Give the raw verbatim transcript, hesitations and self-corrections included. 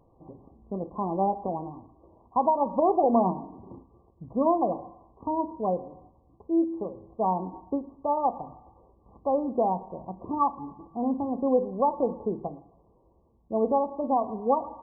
I'm going to kind of that going on. How about a verbal mind? Journalists, translators, teachers, um, speech therapists, stage actor, accountants, anything to do with record keeping. You know, we've got to figure out what